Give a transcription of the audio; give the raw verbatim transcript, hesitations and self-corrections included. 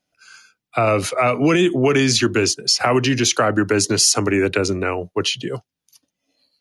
of uh, what is, what is your business? How would you describe your business to somebody that doesn't know what you do?